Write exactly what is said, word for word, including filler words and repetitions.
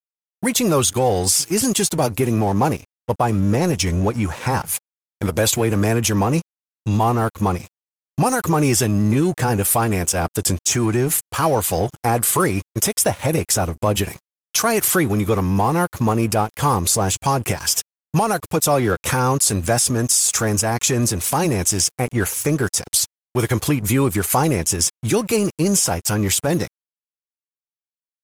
Reaching those goals isn't just about getting more money, but by managing what you have. And the best way to manage your money? Monarch Money. Monarch Money is a new kind of finance app that's intuitive, powerful, ad-free, and takes the headaches out of budgeting. Try it free when you go to monarchmoney.com slash podcast. Monarch puts all your accounts, investments, transactions, and finances at your fingertips. With a complete view of your finances, you'll gain insights on your spending.